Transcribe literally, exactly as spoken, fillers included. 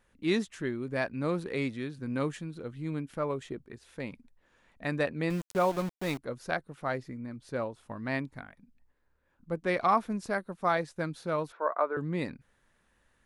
It is true that in those ages the notions of human fellowship is faint, and that men seldom think of sacrificing themselves for mankind. But they often sacrifice themselves for other men.